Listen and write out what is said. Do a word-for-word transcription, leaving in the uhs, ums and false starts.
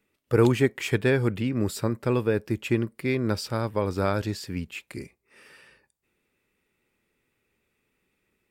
Proužek šedého dýmu santalové tyčinky nasával záři svíčky.